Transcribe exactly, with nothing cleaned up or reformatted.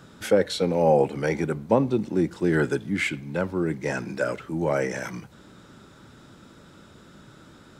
Effects and all to make it abundantly clear that you should never again doubt who I am.